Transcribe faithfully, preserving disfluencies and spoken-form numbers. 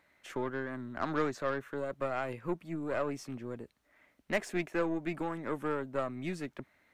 shorter, and I'm really sorry for that, but I hope you at least enjoyed it. Next week, though, we'll be going over the music